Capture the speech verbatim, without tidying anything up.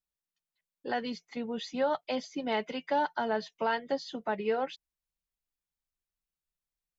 La distribució és simètrica a les plantes superiors.